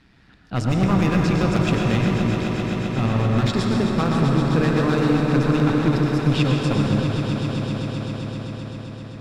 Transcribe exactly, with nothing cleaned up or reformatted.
A zmíním vám jeden příklad za všechny. Našli jsme teď pár fondů, které dělají tzv. Aktivistický short selling.